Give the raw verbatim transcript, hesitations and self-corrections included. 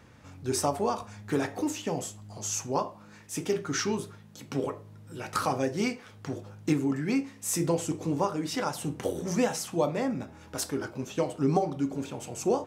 De savoir que la confiance en soi, c'est quelque chose qui, pour la travailler, pour évoluer, c'est dans ce qu'on va réussir à se prouver à soi-même, parce que la confiance, le manque de confiance en soi,